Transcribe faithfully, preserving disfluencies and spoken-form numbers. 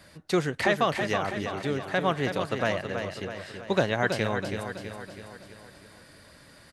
就是开放世界 R P G， 就是开放世界角色扮演的游戏，我感觉还是挺有意思的。